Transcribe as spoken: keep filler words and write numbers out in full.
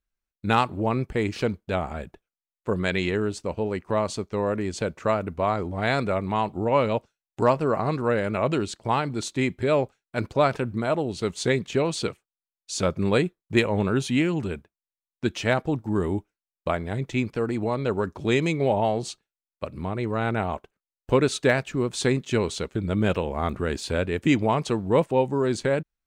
Not one patient died. For many years, the Holy Cross authorities had tried to buy land on Mount Royal. Brother Andre and others climbed the steep hill and planted medals of Saint Joseph. Suddenly, the owners yielded. The chapel grew. By nineteen thirty-one, there were gleaming walls, but money ran out. Put a statue of Saint Joseph in the middle, Andre said. If he wants a roof over his head,